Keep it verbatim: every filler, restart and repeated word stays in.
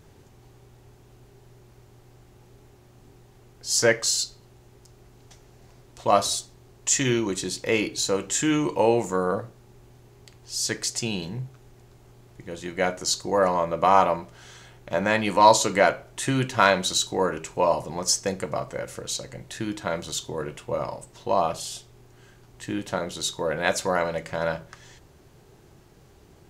six plus two, which is eight. So two over sixteen, because you've got the squirrel on the bottom. And then you've also got two times the square root of twelve. And let's think about that for a second. two times the square root of twelve plus two times the square root. And that's where I'm going to kind of